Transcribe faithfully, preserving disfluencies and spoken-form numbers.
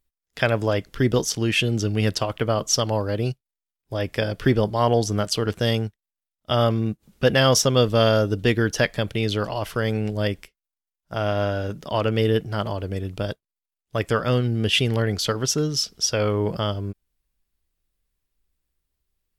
kind of like pre-built solutions, and we had talked about some already, like uh, pre-built models and that sort of thing. Um, but now some of uh, the bigger tech companies are offering like uh, automated, not automated, but like their own machine learning services. So um,